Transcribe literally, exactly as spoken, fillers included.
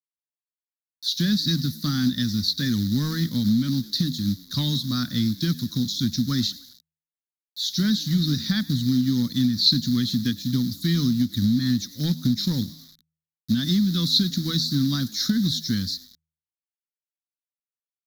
Stress is defined as a state of worry or mental tension caused by a difficult situation. Stress usually happens when you are in a situation that you don't feel you can manage or control. Now, even though situations in life trigger stress,